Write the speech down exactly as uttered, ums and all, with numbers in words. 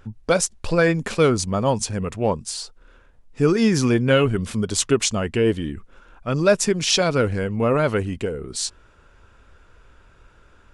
Best plain-clothes man onto him at once. He'll easily know him from the description I gave you, and let him shadow him wherever he goes.